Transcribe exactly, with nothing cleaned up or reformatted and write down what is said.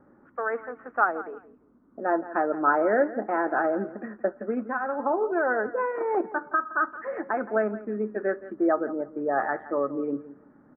Exploration Society. And I'm Kyla Myers, and I am the three title holder. Yay! I blame Susie for this. She yelled at me at the uh, actual meeting